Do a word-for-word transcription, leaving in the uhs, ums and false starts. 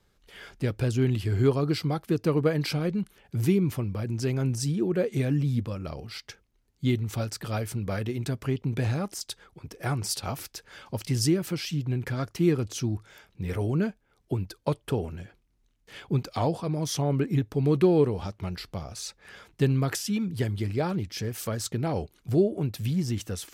Der persönliche Hörergeschmack wird darüber entscheiden, wem von beiden Sängern sie oder er lieber lauscht. Jedenfalls greifen beide Interpreten beherzt und ernsthaft auf die sehr verschiedenen Charaktere zu, Nerone und Ottone. Und auch am Ensemble Il Pomodoro hat man Spaß. Denn Maxim Jemjeljanitschew weiß genau, wo und wie sich das